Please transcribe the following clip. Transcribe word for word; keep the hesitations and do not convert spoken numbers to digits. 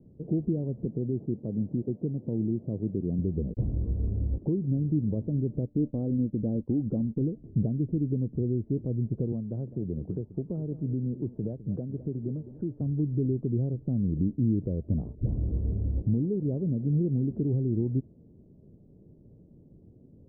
खूप आवडतं प्रदेशी पदंची එකම පවුලේ සහෝදරයන් දෙදෙනෙක්. කොවිඩ් නයින්ටීන් වසංගතයේ පාලනයටදායක වූ ගම්පොළ ගංගසිරිගම ප්‍රදේශයේ පදිංචිකරුවන් දහසය දෙනෙකුට උපහාර පිදීමේ උත්සවයක් ගංගසිරිගම ශ්‍රී සම්බුද්ධ ලෝක විහාරස්ථානයේදී ඊයේ පැවැත්වුණා. මුල්ලේරියාව නැගෙනහිර මූලික රුහලේ රෝගී